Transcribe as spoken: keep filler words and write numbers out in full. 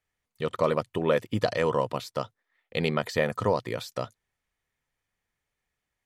jotka olivat tulleet Itä-Euroopasta, enimmäkseen Kroatiasta.